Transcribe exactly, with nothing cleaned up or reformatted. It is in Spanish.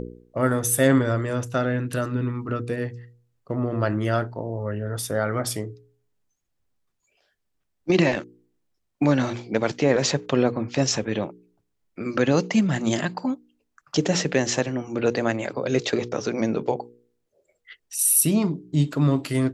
O no sé, me da miedo estar entrando en un brote como maníaco o yo no sé, algo así. Mira, bueno, de partida gracias por la confianza, pero ¿brote maníaco? ¿Qué te hace pensar en un brote maníaco? El hecho que estás durmiendo poco. Sí, y como que